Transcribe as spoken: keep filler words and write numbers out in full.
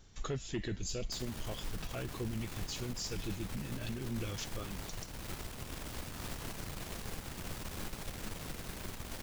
köpfige Besatzung brachte drei Kommunikationssatelliten in eine Umlaufbahn.